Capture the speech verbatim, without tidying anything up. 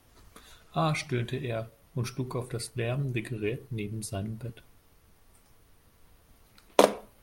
„Ah“, stöhnte er und schlug auf das wärmende Gerät neben seinem Bett.